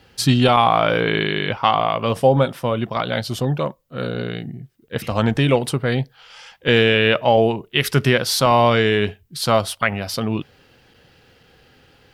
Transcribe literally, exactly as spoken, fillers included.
Så jeg øh, har været formand for Liberal Alliances Ungdom, øh, efterhånden en del år tilbage. Øh, og efter det, så, øh, så sprang jeg sådan ud